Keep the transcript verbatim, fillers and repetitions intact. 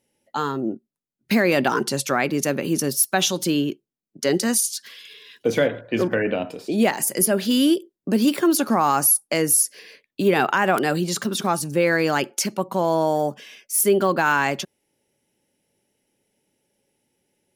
um, periodontist, right? He's a he's a specialty dentist. That's right. He's a periodontist. Yes. And so he, but he comes across as, you know, I don't know. He just comes across very like typical single guy.